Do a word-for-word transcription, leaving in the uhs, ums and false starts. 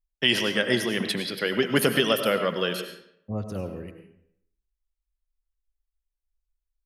Easily get easily get me two minutes to three with, with a bit left over, I believe. Left over.